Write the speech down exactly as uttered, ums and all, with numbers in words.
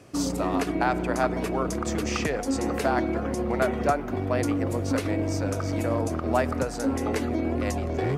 Stop. After having worked two shifts in the factory, when I'm done complaining, he looks at me and he says, you know, life doesn't owe you anything.